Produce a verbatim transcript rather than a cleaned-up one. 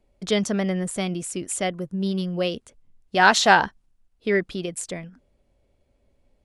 The gentleman in the sandy suit said with meaning weight. "Yasha," he repeated sternly.